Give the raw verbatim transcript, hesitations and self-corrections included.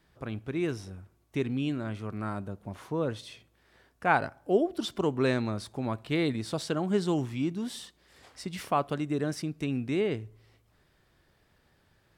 para a empresa, termina a jornada com a First, cara, outros problemas como aquele só serão resolvidos se de fato a liderança entender